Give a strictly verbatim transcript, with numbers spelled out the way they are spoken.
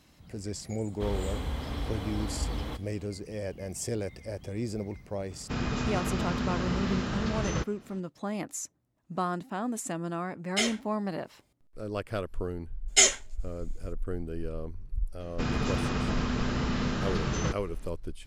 As a small grower, produce tomatoes at, and sell it at a reasonable price. He also talked about removing unwanted fruit from the plants. Bond found the seminar very informative. I like how to prune, uh, how to prune the, um, uh, the questions. I would, I would have thought that you